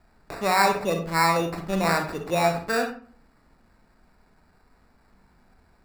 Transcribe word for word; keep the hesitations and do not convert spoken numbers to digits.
Try, said Polly, to pronounce it, Jasper.